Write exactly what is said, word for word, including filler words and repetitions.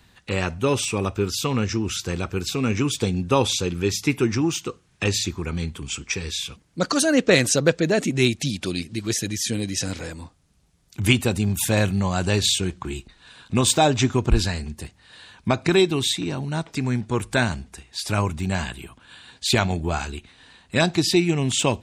è addosso alla persona giusta e la persona giusta indossa il vestito giusto, è sicuramente un successo. Ma cosa ne pensa Beppe Dati dei titoli di questa edizione di Sanremo? Vita d'inferno adesso e qui, nostalgico presente, ma credo sia un attimo importante, straordinario. Siamo uguali, e anche se io non so